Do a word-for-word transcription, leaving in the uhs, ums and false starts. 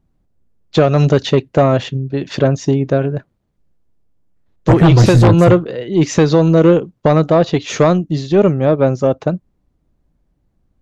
Canım da çekti ha, şimdi Fransa'ya giderdi. Bu Zaten ilk başlayacaksın. sezonları ilk sezonları bana daha çek. Şu an izliyorum ya ben zaten.